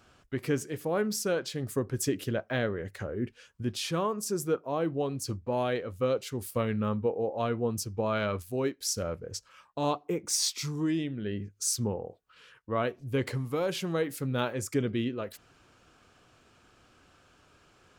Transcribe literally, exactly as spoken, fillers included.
Because if I'm searching for a particular area code, the chances that I want to buy a virtual phone number or I want to buy a VoIP service are extremely small, right? The conversion rate from that is going to be like